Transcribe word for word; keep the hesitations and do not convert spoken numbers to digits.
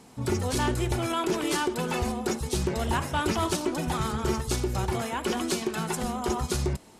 Ola di kulamu ya bolo, ola bamba huma, fato ya gamina to.